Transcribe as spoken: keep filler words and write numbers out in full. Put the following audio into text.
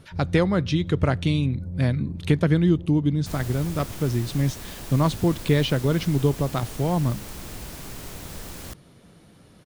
Até uma dica para quem é, quem tá vendo no YouTube, no Instagram, não dá para fazer isso, mas no nosso podcast agora a gente mudou a plataforma.